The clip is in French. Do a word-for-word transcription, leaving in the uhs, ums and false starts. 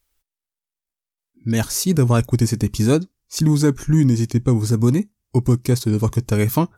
Merci d'avoir écouté cet épisode. S'il vous a plu, n'hésitez pas à vous abonner au podcast de Voir que t'arrives fin